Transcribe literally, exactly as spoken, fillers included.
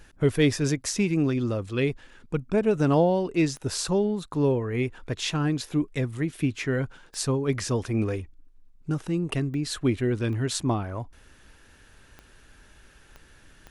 Her face is exceedingly lovely, but better than all is the soul's glory that shines through every feature so exultingly. Nothing can be sweeter than her smile.